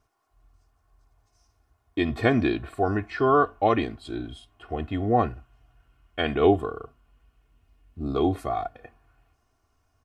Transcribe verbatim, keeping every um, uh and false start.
Intended for mature audiences twenty-one and over. Lo-fi.